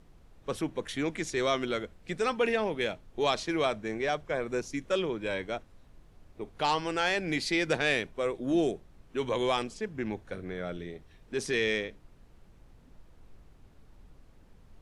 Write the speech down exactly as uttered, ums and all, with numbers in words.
पशु पक्षियों की सेवा में लगा, कितना बढ़िया हो गया। वो आशीर्वाद देंगे, आपका हृदय शीतल हो जाएगा। तो कामनाएं निषेध हैं, पर वो जो भगवान से विमुख करने वाले हैं। जैसे